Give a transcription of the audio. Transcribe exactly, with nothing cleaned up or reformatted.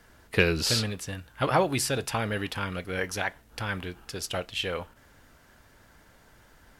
Cause ten minutes in. How, how about we set a time every time, like the exact time to, to start the show?